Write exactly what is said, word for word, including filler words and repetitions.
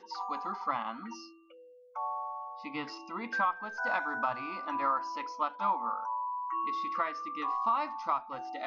with her friends. She gives three chocolates to everybody, and there are six left over. If she tries to give five chocolates to